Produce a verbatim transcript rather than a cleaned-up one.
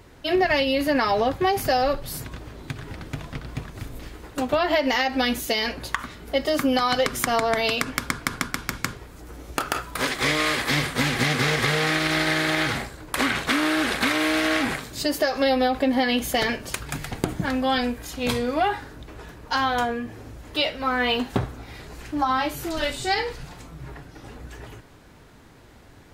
that I use in all of my soaps. I'll go ahead and add my scent. It does not accelerate. It's just oatmeal milk and honey scent. I'm going to um, get my lye solution.